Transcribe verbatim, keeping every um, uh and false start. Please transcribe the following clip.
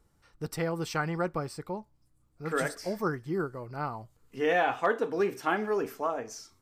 The Tale of the Shiny Red Bicycle. That's Correct. Just over a year ago now. Yeah, hard to believe. Time really flies.